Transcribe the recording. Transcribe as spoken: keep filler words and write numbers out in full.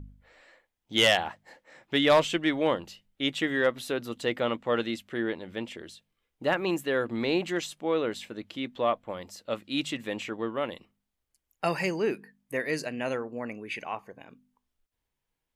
Yeah, but y'all should be warned. Each of your episodes will take on a part of these pre-written adventures. That means there are major spoilers for the key plot points of each adventure we're running. Oh, hey, Luke, there is another warning we should offer them.